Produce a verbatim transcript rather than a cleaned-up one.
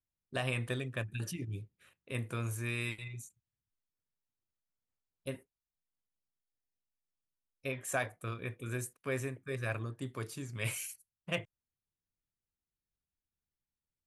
La gente le encanta el chisme. Entonces, en- exacto. Entonces puedes empezarlo tipo chisme.